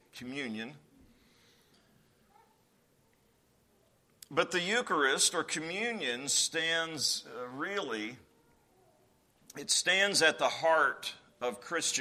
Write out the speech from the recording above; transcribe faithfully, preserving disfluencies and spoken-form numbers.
communion. But the Eucharist, or communion, stands uh, really, it stands at the heart of Christian